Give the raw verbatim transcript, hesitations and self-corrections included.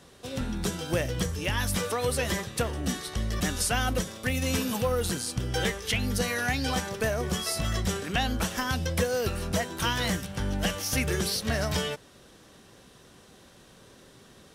Wet, the ice frozen toes, and the sound of breathing horses. Their chains they ring like bells. Remember how good that pine, that cedar smell.